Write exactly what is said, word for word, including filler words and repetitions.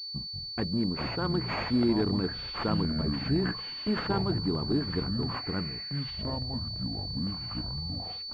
одним из самых северных, самых больших и самых деловых городов страны.